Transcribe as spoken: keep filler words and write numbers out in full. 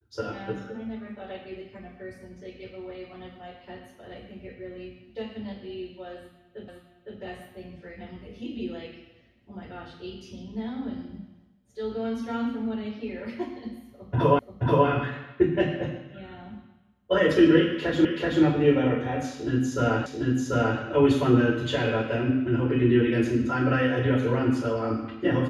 So Yeah, it's I never thought I'd be the kind of person to give away one of my pets, but I think it really definitely was the best thing for him. He'd be like, oh my gosh, eighteen now and still going strong from what I hear. So Oh, so oh, wow. Yeah. Well, hey, it's been great catching catching up with you about our pets. It's uh, it's uh, always fun to, to chat about them, and hope we can do it again sometime. But I, I do have to run, so um, yeah, hope